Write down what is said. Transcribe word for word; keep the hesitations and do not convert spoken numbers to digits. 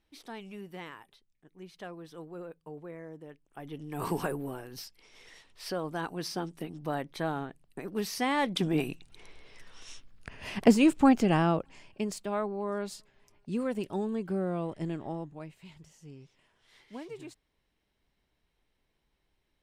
At least I knew that. At least I was aware, aware that I didn't know who I was. So that was something, but uh, it was sad to me. As you've pointed out, in Star Wars, you were the only girl in an all-boy fantasy. When did you...